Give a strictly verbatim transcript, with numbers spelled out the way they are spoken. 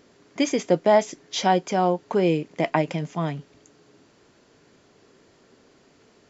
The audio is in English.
this is the best Chai Tow Kuay that I can find